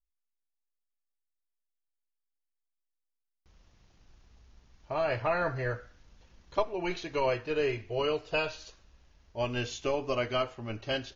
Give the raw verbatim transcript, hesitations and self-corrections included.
Hi, Hiram here. A couple of weeks ago I did a boil test on this stove that I got from Intense